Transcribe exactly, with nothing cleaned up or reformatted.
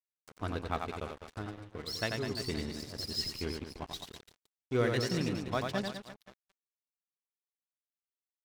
on the topic of time for cyber resilience as a security posture. You are listening in the podcast